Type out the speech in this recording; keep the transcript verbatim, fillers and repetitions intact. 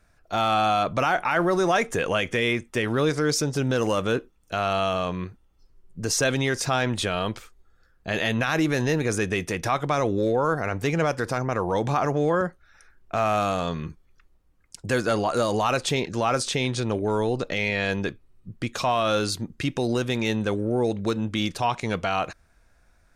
Uh, but I, I really liked it. Like they, they really threw us into the middle of it. Um, the seven year time jump, and, and not even then, because they, they, they talk about a war, and I'm thinking about, they're talking about a robot war. Um, there's a lot, a lot of change, a lot has changed in the world. And because people living in the world wouldn't be talking about